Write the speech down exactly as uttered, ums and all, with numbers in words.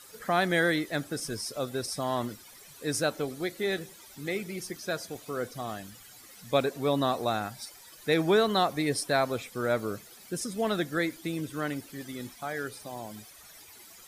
primary emphasis of this psalm is that the wicked may be successful for a time, but it will not last. They will not be established forever. This is one of the great themes running through the entire psalm.